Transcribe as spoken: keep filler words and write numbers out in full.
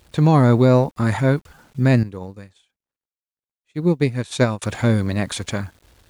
Tomorrow will, I hope, mend all this. She will be herself at home in Exeter,